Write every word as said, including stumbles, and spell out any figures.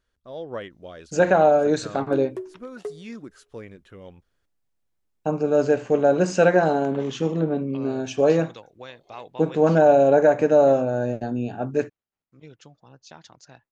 All right, wise ازيك guy. يا But يوسف um, عامل ايه؟ suppose you explain it to him. الحمد لله زي الفل. أنا لسه راجع من الشغل من 呃，听不 شوية. 懂，我也把我把 كنت 问题。 وأنا راجع كده يعني عديت 没有中华的家常菜。